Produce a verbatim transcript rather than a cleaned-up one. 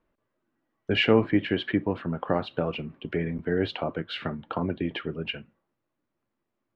The show features people from across Belgium debating various topics from comedy to religion.